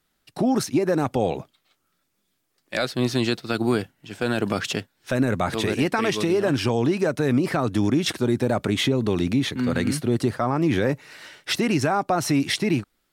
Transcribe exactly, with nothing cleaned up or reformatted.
Kurz jeden a pol. Ja si myslím, že to tak bude, že Fenerbahče. Fenerbahče. Je tam ešte jeden žolík a to je Michal Ďurič, ktorý teda prišiel do ligy, však to mm-hmm. registrujete chalani, že? štyri zápasy, štyri